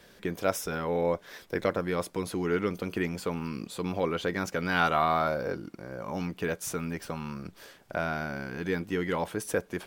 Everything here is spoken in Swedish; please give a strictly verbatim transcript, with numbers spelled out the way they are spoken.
intresse, och det är klart att vi har sponsorer runt omkring som, som håller sig ganska nära eh, omkretsen liksom, eh, rent geografiskt sett i,